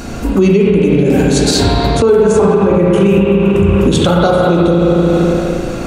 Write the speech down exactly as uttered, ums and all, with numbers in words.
we did pedigree analysis. So it is something like a tree. You start off with